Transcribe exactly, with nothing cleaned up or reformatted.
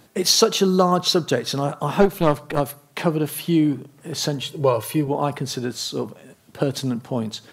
It's such a large subject, and I, I hopefully I've, I've covered a few essential, well, a few what I consider sort of pertinent points.